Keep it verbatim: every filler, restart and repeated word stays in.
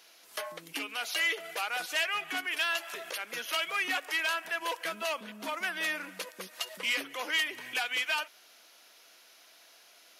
Yo nací para ser un caminante, también soy muy aspirante buscando mi porvenir y escogí la vida.